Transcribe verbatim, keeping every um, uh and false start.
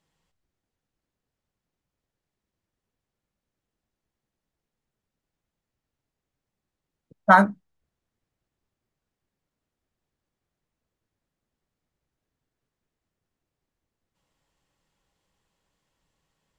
Sen